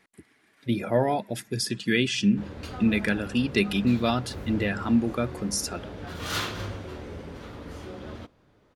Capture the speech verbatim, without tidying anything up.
The Horror of the Situation" in der Galerie der Gegenwart in der Hamburger Kunsthalle.